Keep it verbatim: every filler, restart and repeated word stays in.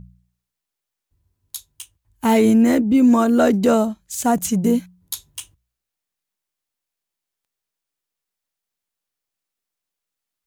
Àìná bímọ lọ́jọ́ Sátidé.